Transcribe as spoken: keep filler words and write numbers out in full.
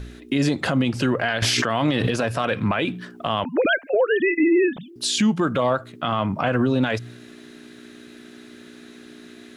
isn't coming through as strong as I thought it might. Um, super dark. Um, I had a really nice